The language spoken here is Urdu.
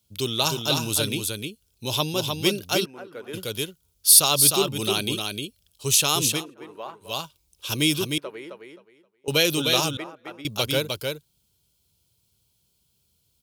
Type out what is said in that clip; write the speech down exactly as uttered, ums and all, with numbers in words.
عبداللہ المزنی، محمد بن المنکدر، ثابت البنانی، ہشام بن عروہ، حمید الطویل، عبید اللہ بن ابی بکر